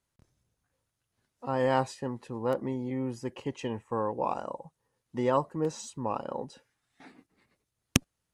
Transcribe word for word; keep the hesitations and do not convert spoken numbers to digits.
I asked him to let me use the kitchen for a while. The alchemist smiled.